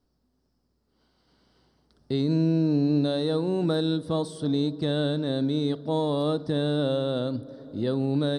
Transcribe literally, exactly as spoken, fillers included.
إن يوم الفصل كان ميقاتا يوم